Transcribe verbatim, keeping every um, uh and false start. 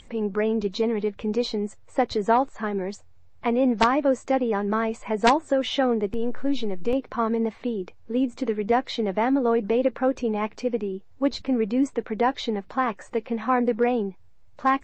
brain degenerative conditions, such as Alzheimer's. An in vivo study on mice has also shown that the inclusion of date palm in the feed leads to the reduction of amyloid beta protein activity, which can reduce the production of plaques that can harm the brain. Plaques